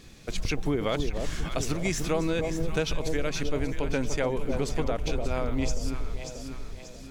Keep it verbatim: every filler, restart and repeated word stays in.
przepływać, a z drugiej strony też otwiera się pewien potencjał gospodarczy dla miejsc